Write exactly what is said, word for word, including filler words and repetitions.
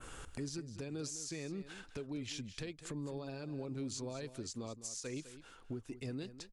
Is it then a sin that we should take from the land one whose life is not safe within it?